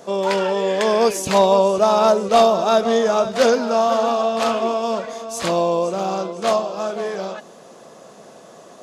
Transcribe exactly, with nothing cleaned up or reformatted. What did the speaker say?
صار الله أبي عبد الله صار الله